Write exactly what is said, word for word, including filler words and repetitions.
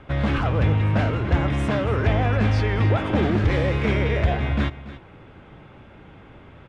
How is a love so rare and true? Oh, yeah.